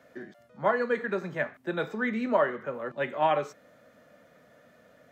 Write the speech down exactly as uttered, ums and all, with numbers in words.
Mario Maker doesn't count. Then a three D Mario pillar, like Odyssey,